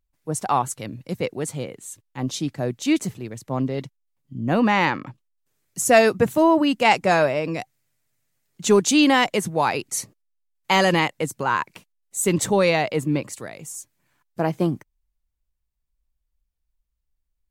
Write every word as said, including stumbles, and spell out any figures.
was to ask him if it was his, and Chico dutifully responded, "No, ma'am." So before we get going, Georgina is white, Elinette is black, Cyntoia is mixed race. But I think